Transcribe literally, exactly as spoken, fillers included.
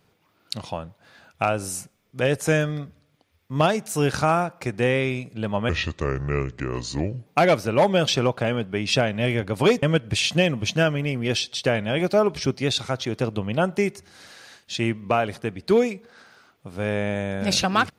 נכון. אז בעצם, מה היא צריכה כדי לממש את האנרגיה הזו? אגב, זה לא אומר שלא קיימת באישה אנרגיה גברית, קיימת בשנינו, בשני המינים יש את שתי האנרגיות האלו, פשוט יש אחת שהיא יותר דומיננטית, שהיא באה לכדי ביטוי, ו... נשמה?